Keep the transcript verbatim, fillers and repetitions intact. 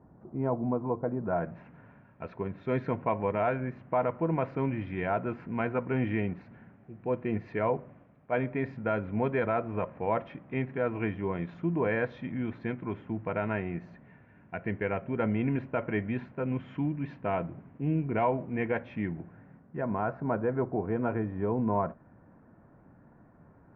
em algumas localidades. As condições são favoráveis para a formação de geadas mais abrangentes, com potencial para intensidades moderadas a forte entre as regiões sudoeste e o centro-sul paranaense. A temperatura mínima está prevista no sul do estado, um grau negativo, e a máxima deve ocorrer na região norte.